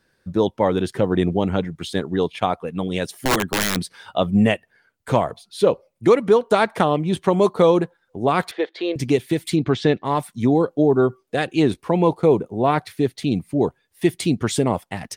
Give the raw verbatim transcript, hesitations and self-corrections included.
Built Bar that is covered in one hundred percent real chocolate and only has four grams of net carbs. So go to built dot com, use promo code locked fifteen to get fifteen percent off your order. That is promo code locked fifteen for fifteen percent off at